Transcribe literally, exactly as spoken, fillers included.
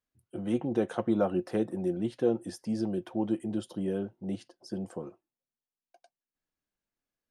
Wegen der Kapillarität in den Lichtern ist diese Methode industriell nicht sinnvoll.